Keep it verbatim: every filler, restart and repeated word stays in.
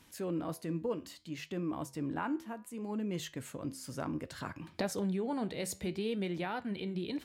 Aktionen aus dem Bund, die Stimmen aus dem Land hat Simone Mischke für uns zusammengetragen. Dass Union und S P D Milliarden in die Infrastruktur